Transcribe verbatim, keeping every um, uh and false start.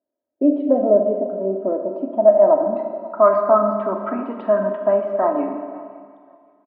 Each level of difficulty for a particular element corresponds to a predetermined base value.